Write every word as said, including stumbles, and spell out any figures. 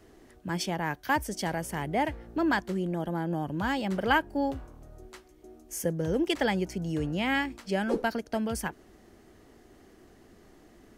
Masyarakat secara sadar mematuhi norma-norma yang berlaku. Sebelum kita lanjut videonya, jangan lupa klik tombol subscribe.